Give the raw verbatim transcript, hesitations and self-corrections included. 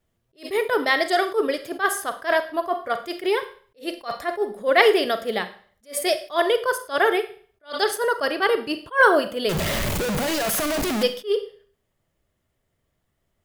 Event ମ୍ୟାନେଜରଙ୍କୁ ମିଳିଥିବା ସକାରାତ୍ମକ ପ୍ରତିକ୍ରିୟା ଏହି କଥାକୁ ଘୋଡ଼ାଇ ଦେଇନଥିଲା ଯେ ସେ ଅନେକ ସ୍ତରରେ ପ୍ରଦର୍ଶନ କରିବାରେ ବିଫଳ ହୋଇଥିଲେ। ଏଭଳି ଅସଙ୍ଗତି ଦେଖି